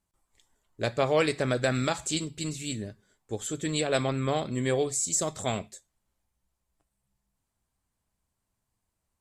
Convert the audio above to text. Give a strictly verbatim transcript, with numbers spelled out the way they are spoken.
La parole est à Madame Martine Pinville, pour soutenir l'amendement numéro six cent trente.